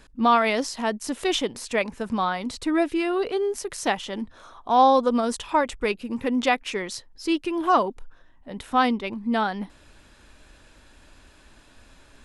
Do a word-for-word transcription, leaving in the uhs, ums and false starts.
Marius had sufficient strength of mind to review in succession all the most heartbreaking conjectures, seeking hope, and finding none.